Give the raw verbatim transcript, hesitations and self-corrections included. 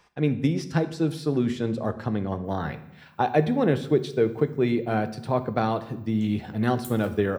I mean, these types of solutions are coming online. I, I do want to switch, though, quickly uh, to talk about the announcement of their